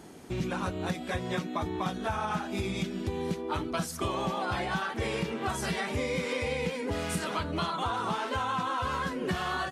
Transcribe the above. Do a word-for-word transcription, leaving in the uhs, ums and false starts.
Lahat ay kanyang pagpalain. Ang Pasko ay ating pasayahin sa pagmamahal.